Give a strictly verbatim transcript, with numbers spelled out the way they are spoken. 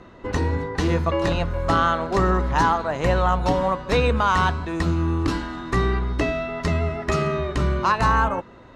If I can't find work, how the hell I'm gonna pay my dues? I got a